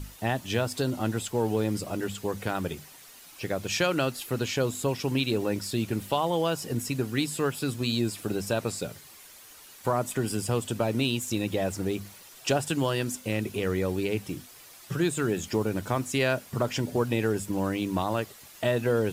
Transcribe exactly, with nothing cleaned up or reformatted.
at Justin underscore Williams underscore comedy. Check out the show notes for the show's social media links so you can follow us and see the resources we used for this episode. Fraudsters is hosted by me, Sina Ghaznavi, Justin Williams, and Ariel Lieti. Producer is Jordan Aconcia. Production coordinator is Maureen Malik. Editor is